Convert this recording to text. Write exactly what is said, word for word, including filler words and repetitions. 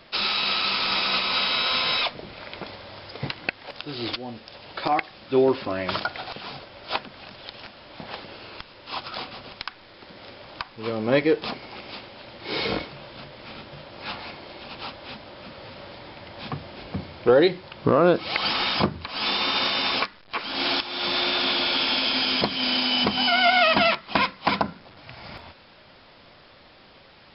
This is one cocked door frame. You gonna make it? Ready? Run it.